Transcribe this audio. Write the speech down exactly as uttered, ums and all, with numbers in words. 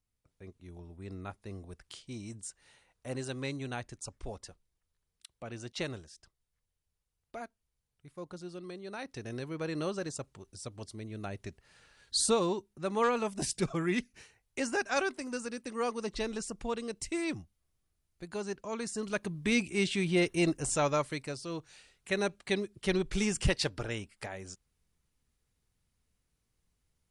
I think you will win nothing with kids, and is a Man United supporter, but he's a journalist. But he focuses on Man United, and everybody knows that he suppo- supports Man United. So the moral of the story is that I don't think there's anything wrong with a journalist supporting a team, because it always seems like a big issue here in South Africa. So can I, can can we please catch a break, guys?